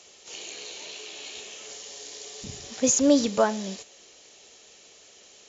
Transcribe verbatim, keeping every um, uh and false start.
возьми ебаный